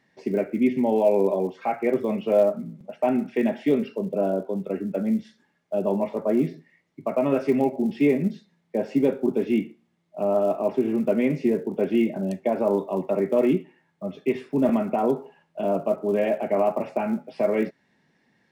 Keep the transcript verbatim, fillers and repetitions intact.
ciberactivisme o el, els hackers doncs, eh, estan fent accions contra, contra ajuntaments eh, del nostre país i, per tant, han de ser molt conscients que si de protegir eh, els seus ajuntaments, si de protegir, en aquest cas, el, el territori, doncs és fonamental eh, per poder acabar prestant serveis